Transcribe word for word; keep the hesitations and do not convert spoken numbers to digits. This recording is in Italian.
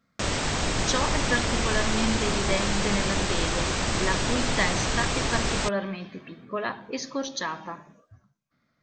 Ciò è particolarmente evidente nella fede, la cui testa è particolarmente piccola e scorciata.